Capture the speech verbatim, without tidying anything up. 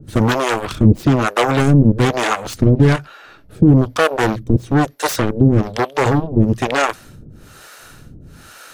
ثمانية وخمسين دولة من بينها أستراليا في مقابل تصويت تسع دول ضدهم وامتناع